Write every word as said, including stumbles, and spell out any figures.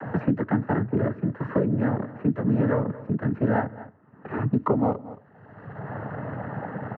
siente cansancio, siento sueño, siento miedo, siento ansiedad. Y como